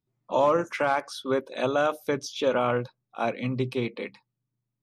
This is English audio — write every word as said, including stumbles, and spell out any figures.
All tracks with Ella Fitzgerald are indicated.